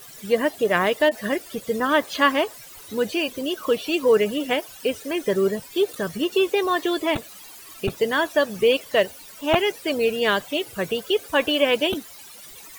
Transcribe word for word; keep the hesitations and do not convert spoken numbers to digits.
यह किराए का घर कितना अच्छा है। मुझे इतनी खुशी हो रही है, इसमें जरूरत की सभी चीजें मौजूद हैं। इतना सब देखकर हैरत से मेरी आंखें फटी की फटी रह गईं।